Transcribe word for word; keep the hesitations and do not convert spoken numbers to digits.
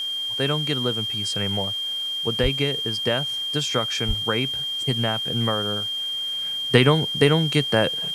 They don't get to live in peace anymore. What they get is death, destruction, rape, kidnap, and murder. They don't they don't get that